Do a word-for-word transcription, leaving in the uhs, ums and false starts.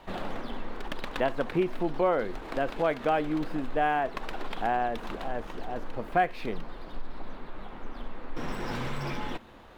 That's a peaceful bird. That's why God uses that as, as, as perfection.